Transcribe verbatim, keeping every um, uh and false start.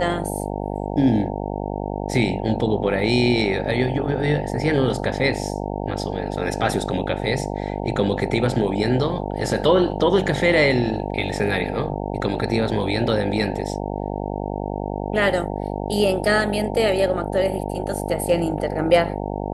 estás? Mm, sí, un poco por ahí. Yo, yo, yo- se hacían los cafés, más o menos, son espacios como cafés, y como que te ibas moviendo, o sea, todo el, todo el café era el, el escenario, ¿no? Y como que te ibas moviendo de ambientes. Claro. Y en cada ambiente había como actores distintos y te hacían intercambiar.